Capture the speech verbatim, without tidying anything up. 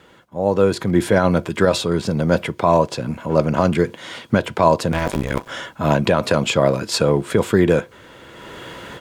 All those can be found at the Dresslers in the Metropolitan, eleven hundred Metropolitan Avenue, uh, downtown Charlotte. So feel free to